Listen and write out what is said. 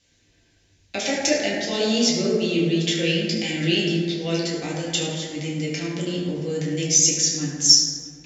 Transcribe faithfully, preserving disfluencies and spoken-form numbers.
Affected employees will be retrained and redeployed to other jobs within the company over the next six months.